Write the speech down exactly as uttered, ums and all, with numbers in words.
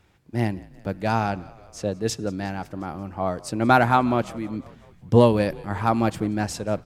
Man, but God said, this is a man after my own heart. So no matter how much we blow it or how much we mess it up,